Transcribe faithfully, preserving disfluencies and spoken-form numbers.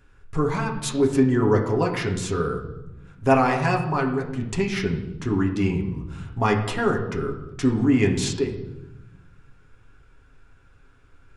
Perhaps within your recollection, sir, that I have my reputation to redeem, my character to reinstate.